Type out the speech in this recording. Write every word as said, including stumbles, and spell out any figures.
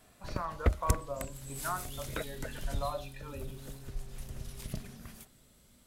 On the elbow do not appear chronologically.